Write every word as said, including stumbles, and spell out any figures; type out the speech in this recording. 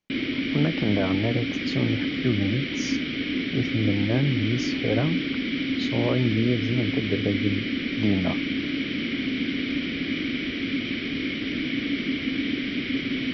Win akken daɣen ara ttettun ifetyugen-is i tmenna n yisefra sɣur imedyazen n taddart-agi dima.